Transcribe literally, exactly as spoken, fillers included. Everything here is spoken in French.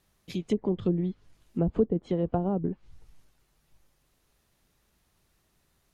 Irrité contre lui, ma faute est irréparable.